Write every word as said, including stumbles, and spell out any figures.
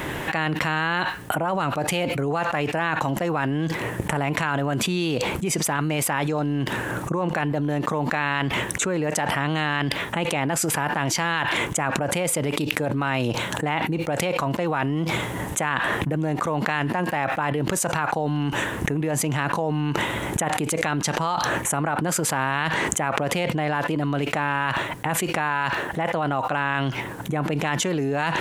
การค้าระหว่างประเทศหรือว่าไตรตราของไต้หวันแถลงข่าวในวันที่ยี่สิบสามเมษายนร่วมกันดำเนินโครงการช่วยเหลือจัดหางานให้แก่นักศึกษาต่างชาติจากประเทศเศรษฐกิจเกิดใหม่และมิตรประเทศของไต้หวันจะดำเนินโครงการตั้งแต่ปลายเดือนพฤษภาคมถึงเดือนสิงหาคมจัดกิจกรรมเฉพาะสำหรับนักศึกษาจากประเทศในลาตินอเมริกาแอฟริกาและตะวันออกกลางยังเป็นการช่วยเหลือ